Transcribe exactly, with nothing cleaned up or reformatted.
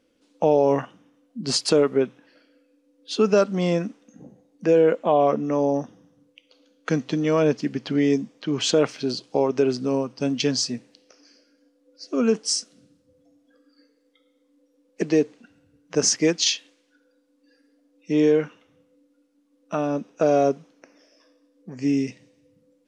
or disturb it. So that means there are no continuity between two surfaces, or there is no tangency. So let's edit the sketch here and add the